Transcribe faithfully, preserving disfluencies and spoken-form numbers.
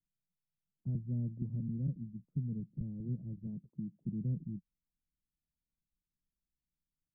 azaguhanira igicumuro cyawe, azatwikurura ibibi